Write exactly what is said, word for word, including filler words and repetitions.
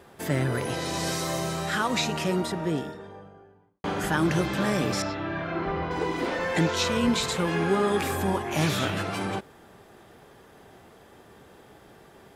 Fairy. How she came to be, found her place, and changed her world forever.